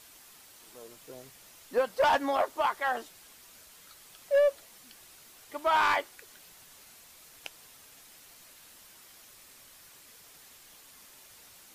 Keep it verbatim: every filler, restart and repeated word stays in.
You're dead, motherfuckers! Goodbye!